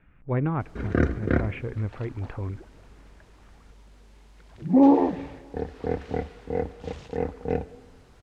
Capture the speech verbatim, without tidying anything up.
Why not? asked Natasha in a frightened tone.